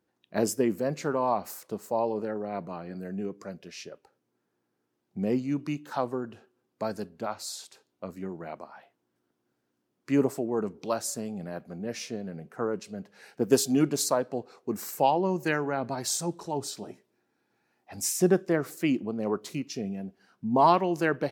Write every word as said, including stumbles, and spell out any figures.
as they ventured off to follow their rabbi in their new apprenticeship. May you be covered by the dust of your rabbi. Beautiful word of blessing and admonition and encouragement that this new disciple would follow their rabbi so closely and sit at their feet when they were teaching and model their